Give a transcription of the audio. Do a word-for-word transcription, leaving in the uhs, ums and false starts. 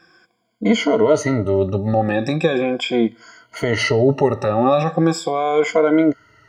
E chorou, assim, do, do momento em que a gente fechou o portão, ela já começou a choramingar.